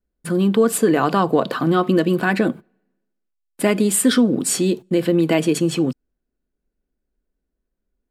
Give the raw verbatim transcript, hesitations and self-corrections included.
曾经多次聊到过糖尿病的并发症，在第四十五期内分泌代谢星期五